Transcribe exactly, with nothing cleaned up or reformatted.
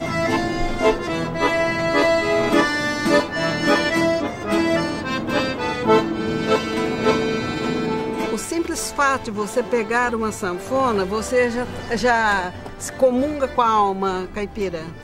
O simples fato de você pegar uma sanfona, você já, já se comunga com a alma caipira.